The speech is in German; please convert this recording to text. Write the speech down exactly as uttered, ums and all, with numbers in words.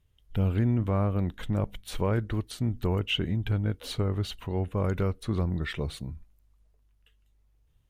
Darin waren knapp zwei Dutzend deutsche Internet-Service-Provider zusammengeschlossen.